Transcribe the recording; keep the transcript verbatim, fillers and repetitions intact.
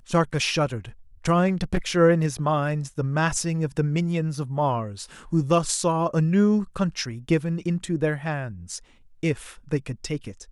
Sarka shuddered, trying to picture in his mind the massing of the minions of Mars, who thus saw a new country given into their hands, if they could take it.